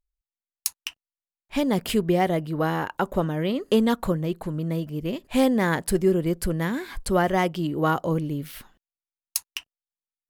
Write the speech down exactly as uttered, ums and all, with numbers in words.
Hena cube ya rangi wa aquamarine ina kona ikumi na igĩrĩ. Hena tuthiũrũrĩ tuna twa rangi wa olive.